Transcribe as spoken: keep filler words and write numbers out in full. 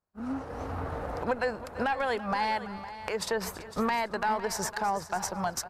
Not really mad, it's just mad that all this is caused by someone's